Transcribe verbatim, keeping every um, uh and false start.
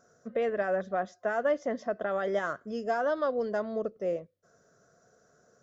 Pedra desbastada i sense treballar, lligada amb abundant morter.